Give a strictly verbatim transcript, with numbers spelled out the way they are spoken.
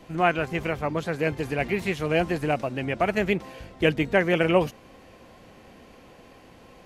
más las cifras famosas de antes de la crisis o de antes de la pandemia. Parece, en fin, que el tic-tac del reloj